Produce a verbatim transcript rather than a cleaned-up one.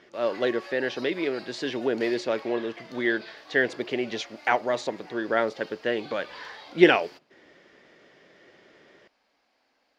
a later finish, or maybe even a decision win. Maybe it's like one of those weird Terrence McKinney just outrustled him for three rounds type of thing. But, you know,